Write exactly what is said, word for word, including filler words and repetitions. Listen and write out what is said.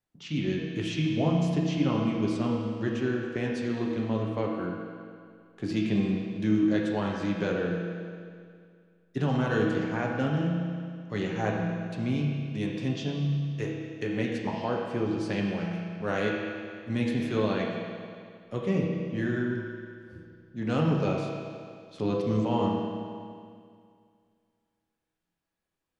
cheated, if she wants to cheat on me with some richer, fancier looking motherfucker, because he can do X, Y, and Z better, it don't matter if you have done it or you hadn't. To me, the intention, it, it makes my heart feel the same way, right? It makes me feel like, okay, you're you're done with us, so let's move on.